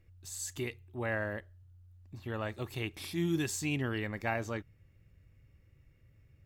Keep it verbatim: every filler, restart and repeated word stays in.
skit where you're like, okay, cue the scenery, and the guy's like,